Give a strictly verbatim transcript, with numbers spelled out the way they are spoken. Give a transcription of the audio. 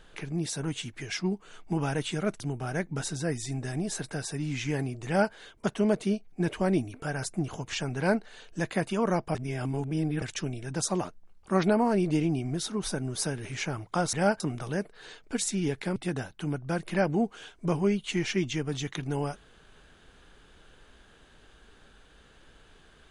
کردنی سەرۆکی پێشوو مبارەکی ڕەت مبارەک بە سزای زیندانی سەرتاسەری ژیانی درا بە تۆمەتی نەتوانینی پاراستنی خۆپیشاندەران لە کاتی ئەو ڕاپاردنی ئامۆبێنی ڕەرچوونی لە دەسەڵات. ڕۆژنامەوانی دێرینی میسر و سەرنووسەر هیشام قاسرا دەڵێت پرسی یەکەم تێدا تومەتبار کرابوو بەهۆی کێشەی جێبەجێکردنەوە